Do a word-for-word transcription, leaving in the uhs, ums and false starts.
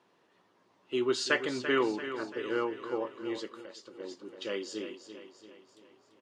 He was second billed at the Earl Court Music Festival with Jay-Z.